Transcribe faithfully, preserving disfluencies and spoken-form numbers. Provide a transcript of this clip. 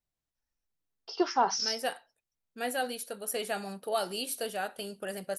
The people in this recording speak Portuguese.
que que eu faço? Mas a, mas a lista, você já montou a lista? Já tem, por exemplo,